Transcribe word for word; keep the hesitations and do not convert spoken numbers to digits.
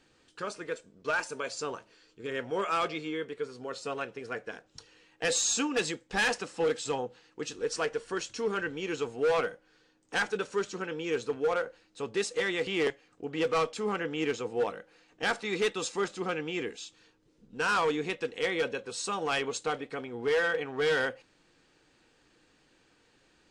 constantly gets blasted by sunlight. You're going to get more algae here because there's more sunlight and things like that. As soon as you pass the photic zone, which it's like the first two hundred meters of water, after the first two hundred meters, the water, so this area here will be about two hundred meters of water. After you hit those first two hundred meters, now you hit an area that the sunlight will start becoming rarer and rarer.